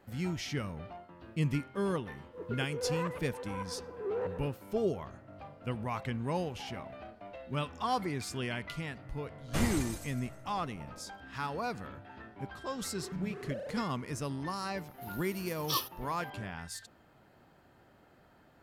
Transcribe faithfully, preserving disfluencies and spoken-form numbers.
View show in the early nineteen fifties, before the rock and roll show. Well, obviously I can't put you in the audience. However, the closest we could come is a live radio broadcast